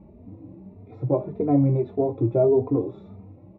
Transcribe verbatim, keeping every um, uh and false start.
it's about fifty nine minutes' walk to Jago Close.